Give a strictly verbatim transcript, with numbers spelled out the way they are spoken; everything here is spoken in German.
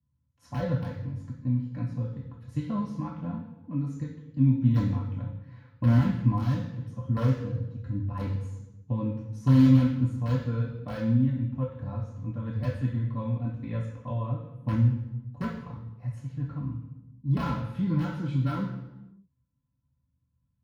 Zwei Bereichen. Es gibt nämlich ganz häufig Versicherungsmakler und es gibt Immobilienmakler. Und manchmal gibt's auch Leute, die können beides. Und so jemand ist heute bei mir im Podcast und damit herzlich willkommen, Andreas Brauer von Cobra. Herzlich willkommen. Ja, vielen herzlichen Dank.